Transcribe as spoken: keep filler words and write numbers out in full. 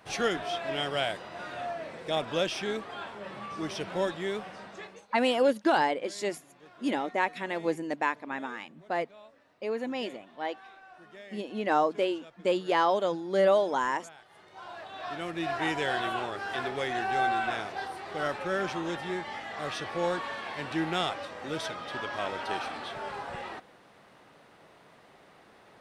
troops in Iraq. God bless you. We support you. I mean, it was good. It's just, you know, that kind of was in the back of my mind. But it was amazing. Like, you, you know, they they yelled a little less. You don't need to be there anymore in the way you're doing it now. But our prayers are with you, our support, and do not listen to the politicians.